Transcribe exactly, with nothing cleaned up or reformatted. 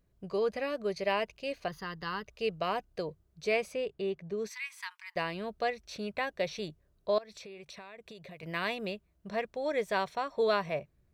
गोधरा गुजरात के फ़सादात के बाद तो, जैसे एक दूसरे संप्रदायों पर छींटाकशी, और छेड़छाड़ की घटनाएं में, भरपूर इज़ाफ़ा हुआ है